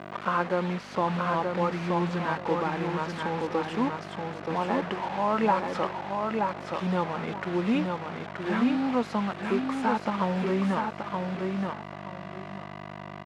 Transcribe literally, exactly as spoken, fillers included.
आगामी समूह परियोजनाको बारेमा सोच्दछु मलाई डर लाग्छ डर लाग्छ किनभने टोली राम्रोसँग एकसाथ आउँदैन आउँदैन